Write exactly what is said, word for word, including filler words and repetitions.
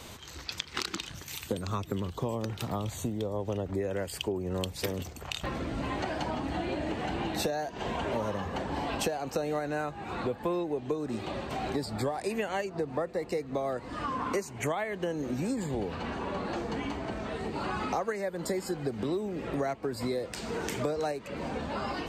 Gonna hop in my car. I'll see y'all when I get out of school, you know what I'm saying? Chat, oh, hold on. Chat, I'm telling you right now, the food with booty. It's dry. Even I ate the birthday cake bar, it's drier than usual. I already haven't tasted the blue wrappers yet, but like,